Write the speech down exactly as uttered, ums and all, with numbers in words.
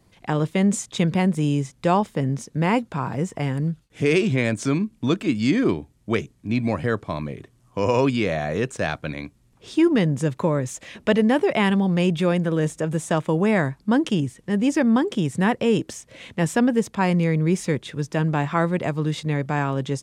elephants, chimpanzees, dolphins, magpies, and... Hey, handsome, look at you. Wait, need more hair pomade. Oh, yeah, it's happening. Humans, of course. But another animal may join the list of the self-aware, monkeys. Now, these are monkeys, not apes. Now, some of this pioneering research was done by Harvard evolutionary biologist